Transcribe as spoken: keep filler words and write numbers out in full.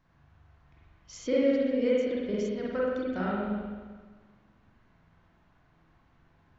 Северный ветер, песня под гитару.